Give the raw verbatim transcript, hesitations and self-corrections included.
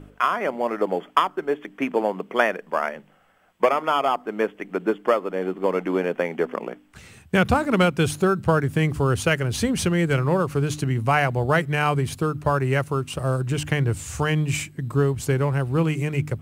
I am one of the most optimistic people on the planet, Brian, but I'm not optimistic that this president is going to do anything differently. Now, talking about this third-party thing for a second, it seems to me that in order for this to be viable, right now these third-party efforts are just kind of fringe groups. They don't have really any capacity.